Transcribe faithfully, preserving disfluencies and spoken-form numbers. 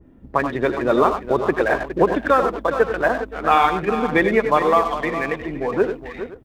பஞ்சுகள் இதெல்லாம் ஒத்துக்கல. ஒத்துக்காத பட்சத்துல நான் அங்கிருந்து வெளியே வரலாம் அப்படின்னு நினைக்கும் போது